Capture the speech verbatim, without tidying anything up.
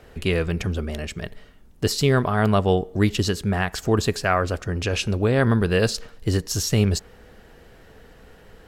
give in terms of management. The serum iron level reaches its max four to six hours after ingestion. The way I remember this is it's the same as